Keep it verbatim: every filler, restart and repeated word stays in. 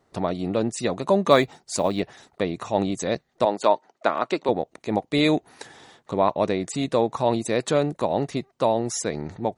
同埋言論自由嘅工具，所以被抗議者當作打擊嘅目標。佢話：我哋知道抗議者將港鐵當成目